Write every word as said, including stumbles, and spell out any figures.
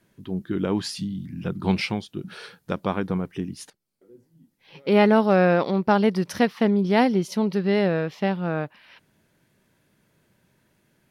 Donc euh, là aussi, il a de grandes chances de, d'apparaître dans ma playlist. Et alors, euh, on parlait de trêve familiale, et si on devait euh, faire... Euh